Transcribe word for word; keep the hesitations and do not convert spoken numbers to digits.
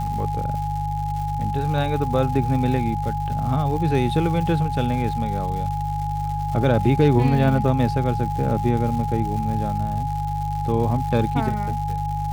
वो तो है, विंटर्स में आएंगे तो बर्फ़ दिखने मिलेगी, बट हाँ वो भी सही है। चलो विंटर्स में चलेंगे, इसमें क्या हो गया। अगर अभी कहीं घूमने जाना है तो हम ऐसा कर सकते हैं, अभी अगर मैं कहीं घूमने जाना है तो हम टर्की हाँ, जा सकते हैं।